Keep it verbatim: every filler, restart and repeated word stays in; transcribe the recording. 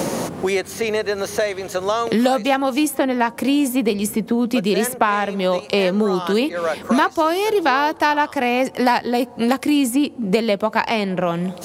Lo abbiamo visto nella crisi degli istituti di risparmio e mutui, ma poi è arrivata la, la, la, la crisi dell'epoca Enron.